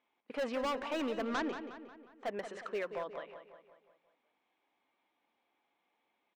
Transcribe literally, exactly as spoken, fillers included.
Because you won't pay me the money, said Missus Clear boldly.